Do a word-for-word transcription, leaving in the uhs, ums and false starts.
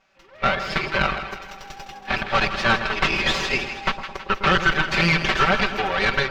I see that. And what exactly do you see? The birds have contained Dragon Boy and they